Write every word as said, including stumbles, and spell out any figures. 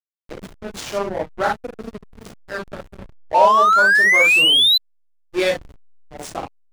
Infamous show of rapidly all parts of our soul. Yet, I'll stop.